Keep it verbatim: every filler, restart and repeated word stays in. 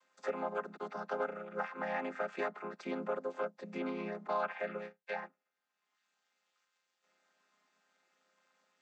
البسطرمة برضو تعتبر لحمة يعني، ففيها بروتين برضو، فبتديني باور حلو يعني.